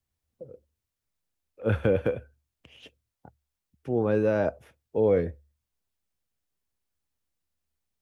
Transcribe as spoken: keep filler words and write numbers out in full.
Pô, mas é. Oi.